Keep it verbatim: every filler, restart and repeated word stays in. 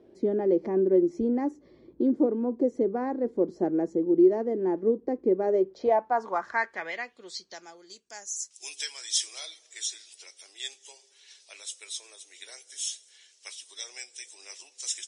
Alejandro Encinas informó que se va a reforzar la seguridad en la ruta que va de Chiapas, Oaxaca, Veracruz y Tamaulipas. Un tema adicional es el tratamiento a las personas migrantes, particularmente con las rutas que